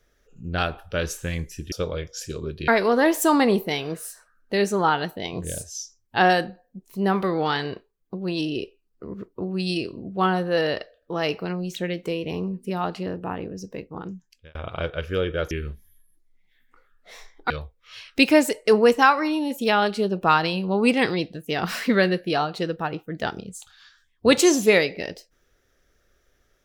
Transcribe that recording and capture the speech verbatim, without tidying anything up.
not the best thing to do to like seal the deal. All right. Well, there's so many things. There's a lot of things. Yes. Uh, number one, we we one of the like when we started dating, theology of the body was a big one. Yeah, I, I feel like that's you. Because without reading the theology of the body, well, we didn't read the theology. We read the theology of the body for dummies, which is very good.